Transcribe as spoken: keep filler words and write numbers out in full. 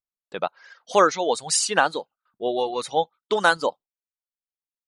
对吧？或者说我从西南走，我我我从东南走，